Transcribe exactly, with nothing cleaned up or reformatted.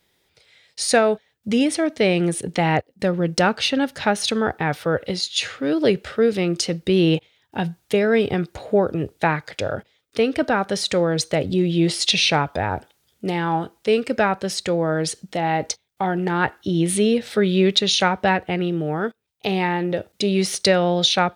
So these are things that the reduction of customer effort is truly proving to be a very important factor. Think about the stores that you used to shop at. Now, think about the stores that are not easy for you to shop at anymore. And do you still shop